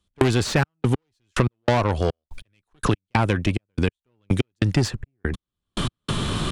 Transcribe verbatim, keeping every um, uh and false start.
There was a sound of voices from the water hole, and they quickly gathered together their stolen goods and disappeared.